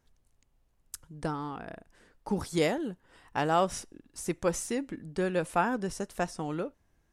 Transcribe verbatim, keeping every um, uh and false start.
dans euh, courriel. Alors, c'est possible de le faire de cette façon-là.